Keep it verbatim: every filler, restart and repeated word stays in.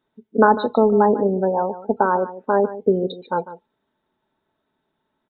Magical Lightning Rail provides high-speed transfer.